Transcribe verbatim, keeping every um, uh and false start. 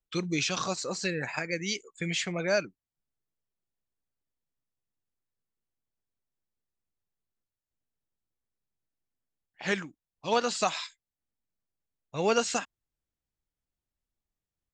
الدكتور بيشخص اصلا الحاجه دي في مش في مجاله. حلو. هو ده الصح. هو ده الصح.